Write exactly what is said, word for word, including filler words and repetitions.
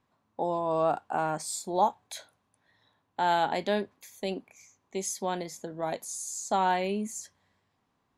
or uh, slot. Uh, I don't think this one is the right size.